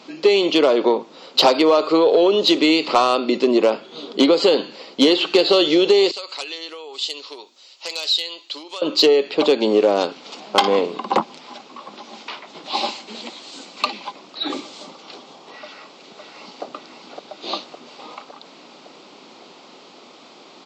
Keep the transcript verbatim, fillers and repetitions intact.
때인 줄 알고 자기와 그 온 집이 다 믿으니라. 이것은 예수께서 유대에서 갈릴리로 오신 후 행하신 두 번째 표적이니라. 아멘.